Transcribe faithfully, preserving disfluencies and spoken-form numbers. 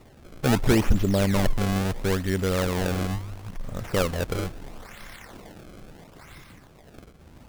limitations of my maximum four gigabit I O M. Uh, sorry about that.